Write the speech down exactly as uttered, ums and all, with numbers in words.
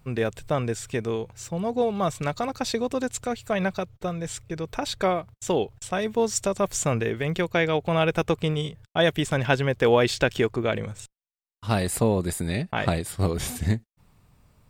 でやってたんですけど、その後まあなかなか仕事で使う機会なかったんですけど、確かそうサイボーズスタートアップさんで勉強会が行われた時にあやぴーさんに初めてお会いした記憶があります。はい、そうですね。はい、はい、そうですね。